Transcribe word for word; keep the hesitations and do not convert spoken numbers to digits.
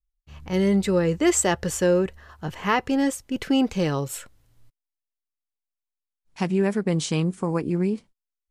and enjoy this episode of Happiness Between Tales. Have you ever been shamed for what you read?